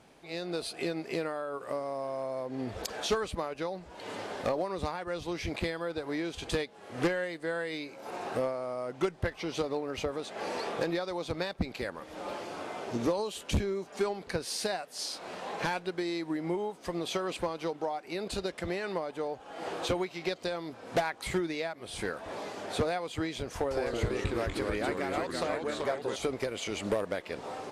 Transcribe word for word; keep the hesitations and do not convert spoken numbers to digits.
In this, in in our um, service module, uh, one was a high-resolution camera that we used to take very, very uh, good pictures of the lunar surface, and the other was a mapping camera. Those two film cassettes had to be removed from the service module, brought into the command module, so we could get them back through the atmosphere. So that was the reason for the extravehicular activity. I got outside, went and got those film canisters and brought it back in.